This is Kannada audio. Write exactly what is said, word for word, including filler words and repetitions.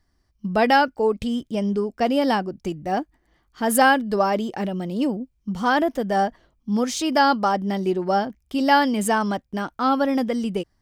ಬಡಾ ಕೋಠಿ ಎಂದು ಕರೆಯಲಾಗುತ್ತಿದ್ದ ಹಜಾರ್ ದ್ವಾರಿ ಅರಮನೆಯು ಭಾರತದ ಮುರ್ಷಿದಾಬಾದ್‌ನಲ್ಲಿರುವ ಕಿಲಾ ನಿಜಾಮತ್‌ನ ಆವರಣದಲ್ಲಿದೆ.